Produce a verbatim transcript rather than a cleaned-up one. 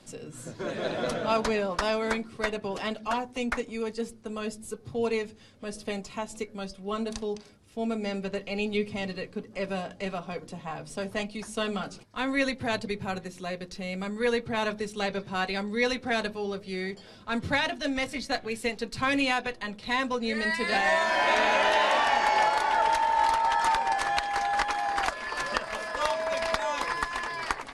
I will. They were incredible, and I think that you are just the most supportive, most fantastic, most wonderful former member that any new candidate could ever, ever hope to have. So thank you so much. I'm really proud to be part of this Labor team. I'm really proud of this Labor Party. I'm really proud of all of you. I'm proud of the message that we sent to Tony Abbott and Campbell Newman today.